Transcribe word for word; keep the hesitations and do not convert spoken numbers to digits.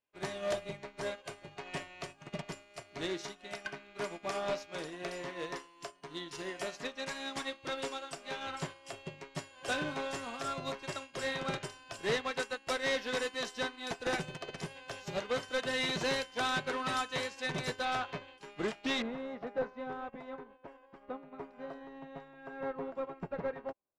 देशिकेन्द्र उपास्महे ईशेदस्थितिर्मुनि प्रविमलं ज्ञानं तल्लोचितं प्रेम प्रेम च तत्परेषु विरतिश्चन्यत्र सर्वत्र जयसे करुणा चैस्य नेता वृत्तिः सितस्यापि यं तं वन्दे रूपवन्तकरिपम्